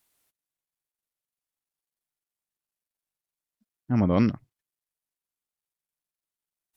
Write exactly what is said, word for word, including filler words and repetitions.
Ah, Madonna.